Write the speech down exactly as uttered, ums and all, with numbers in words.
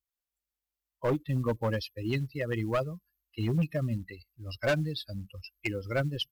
Hoy tengo por experiencia averiguado que únicamente los grandes santos y los grandes